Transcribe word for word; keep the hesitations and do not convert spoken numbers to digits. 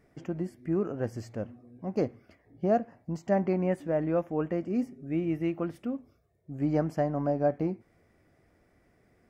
to this pure resistor. Okay, here instantaneous value of voltage is V is equals to Vm sin omega t.